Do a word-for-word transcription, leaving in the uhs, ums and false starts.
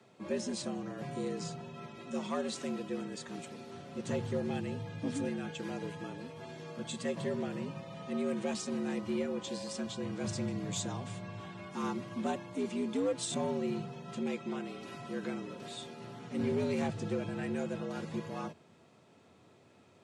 Business owner is the hardest thing to do in this country. You take your money, hopefully not your mother's money, but you take your money and you invest in an idea, which is essentially investing in yourself. Um, but if you do it solely to make money, you're going to lose. And you really have to do it. And I know that a lot of people out